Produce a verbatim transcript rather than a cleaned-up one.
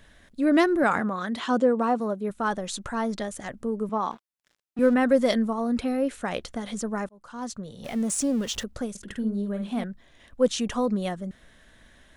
You remember, Armand, how the arrival of your father surprised us at Bougival. You remember the involuntary fright that his arrival caused me, and the scene which took place between you and him, which you told me of in...